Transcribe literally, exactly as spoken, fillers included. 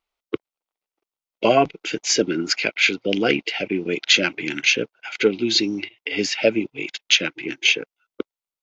Bob Fitzsimmons captured the light heavyweight championship after losing his heavyweight championship.